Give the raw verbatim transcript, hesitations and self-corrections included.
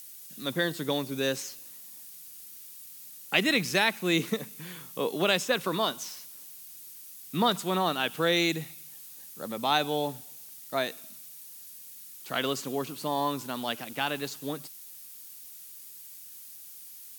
my parents are going through this. I did exactly what I said for months. Months went on. I prayed, read my Bible, right? Tried to listen to worship songs, and I'm like, I gotta just want to.